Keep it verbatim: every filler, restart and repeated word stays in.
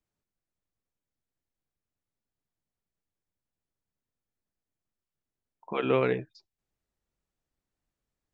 Colores.